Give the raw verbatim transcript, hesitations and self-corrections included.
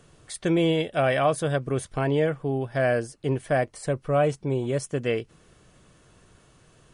Next to me, I also have Bruce Pannier, who has, in fact, surprised me yesterday.